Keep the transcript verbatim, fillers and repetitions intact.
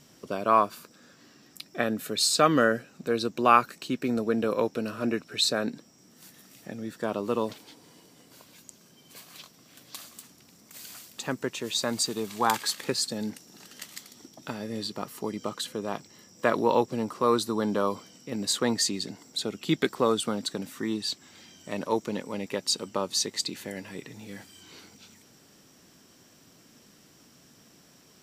that off. And for summer, there's a block keeping the window open one hundred percent. And we've got a little temperature-sensitive wax piston. Uh, I think it's about forty bucks for that. That will open and close the window in the swing season. So to keep it closed when it's going to freeze, and open it when it gets above sixty Fahrenheit in here.